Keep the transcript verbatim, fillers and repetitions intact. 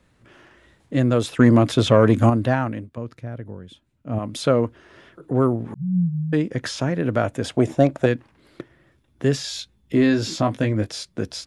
in those three months has already gone down in both categories. Um, so we're really excited about this. We think that this is something that's that's